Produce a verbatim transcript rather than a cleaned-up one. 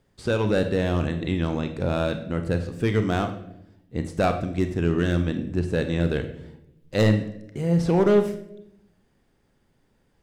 settle that down and, you know, like uh, North Texas will figure them out and stop them, get to the rim and this, that, and the other. And, yeah, sort of.